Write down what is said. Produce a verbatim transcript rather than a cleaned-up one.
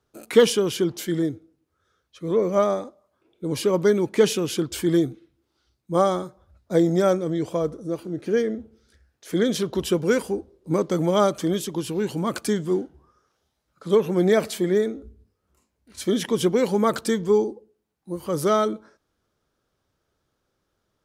קשר של תפילין. שקדוש ברוך הוא הראה למשה רבנו קשר של תפילין. מה העניין המיוחד? אז אנחנו מכירים, תפילין של קודש בריך הוא, אומרת הגמרא, תפילין של קודש בריך הוא, מה כתיב בו? הקדוש ברוך הוא מניח תפילין, תפילין של קודש בריך הוא, מה כתיב בו? אומר חז"ל,